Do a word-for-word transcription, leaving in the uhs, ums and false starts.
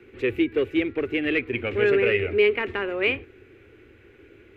Checito cien por cien eléctrico que bueno, os he traído. Me, me ha encantado, ¿eh?